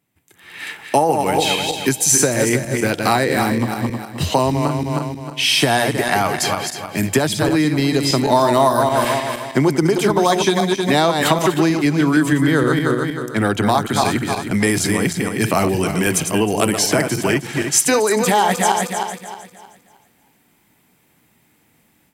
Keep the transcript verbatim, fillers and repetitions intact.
All of which is to say that I am plumb shagged out and desperately in need of some R and R. And with the midterm election now comfortably in the rearview mirror and our democracy, amazingly, if I will admit a little unexpectedly, still intact,